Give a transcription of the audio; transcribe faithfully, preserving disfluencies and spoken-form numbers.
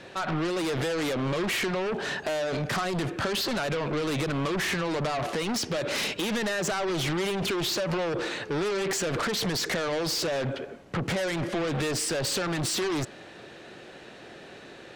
not really a very emotional um, kind of person. I don't really get emotional about things, but even as I was reading through several lyrics of Christmas carols, uh, preparing for this uh, sermon series,